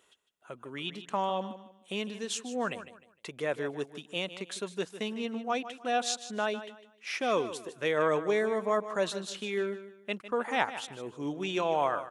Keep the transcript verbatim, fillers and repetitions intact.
Agreed Tom, and this warning, together with the antics of the thing in white last night, shows that they are aware of our presence here and perhaps know who we are.